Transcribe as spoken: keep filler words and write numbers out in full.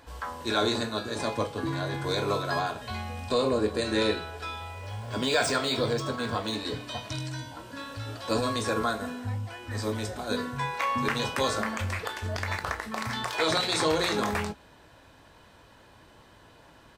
y la Virgen nos dé esa oportunidad de poderlo grabar. Todo lo depende de Él. Amigas y amigos, esta es mi familia. Todos son mis hermanas, estos son mis padres, esta es mi esposa, estos son mis sobrinos.